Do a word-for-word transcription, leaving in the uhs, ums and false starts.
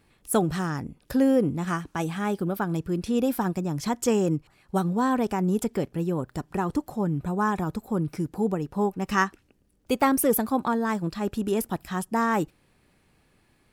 ส่งผ่านคลื่นนะคะไปให้คุณผู้ฟังในพื้นที่ได้ฟังกันอย่างชัดเจนหวังว่ารายการนี้จะเกิดประโยชน์กับเราทุกคนเพราะว่าเราทุกคนคือผู้บริโภคนะคะติดตามสื่อสังคมออนไลน์ของไทย พี บี เอส Podcast ได้